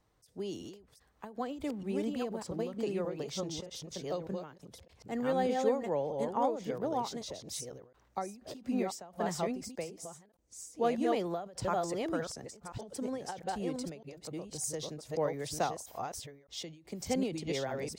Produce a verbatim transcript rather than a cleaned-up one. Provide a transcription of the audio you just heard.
week, I want you to really be able to look at your relationships with an open mind and realize your role in all of your relationships. Are you keeping yourself in a healthy space? While you may love a toxic person, it's ultimately up to you to make difficult decisions for yourself. Should you continue to be around this